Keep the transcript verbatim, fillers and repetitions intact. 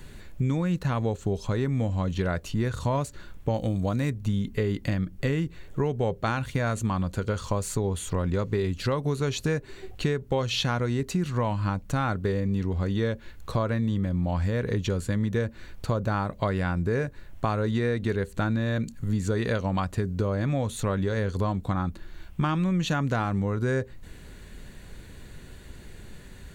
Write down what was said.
نوعی توافق‌های مهاجرتی خاص با عنوان دی ای ام ای رو با برخی از مناطق خاص استرالیا به اجرا گذاشته که با شرایطی راحت‌تر به نیروهای کار نیمه ماهر اجازه میده تا در آینده برای گرفتن ویزای اقامت دائم استرالیا اقدام کنند. ممنون میشم در مورد